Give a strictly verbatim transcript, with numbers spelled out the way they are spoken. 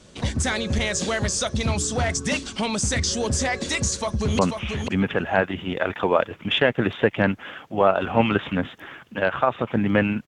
Tiny pants wearing sucking on swag's dick homosexual tactics fuck with me بمثل هذه الكوارث. مشاكل السكن والهوملسنس خاصة لمن